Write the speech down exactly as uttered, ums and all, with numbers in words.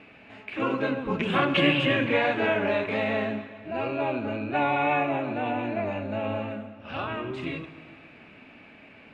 Children put country together again. La la la la la la la la. Hunted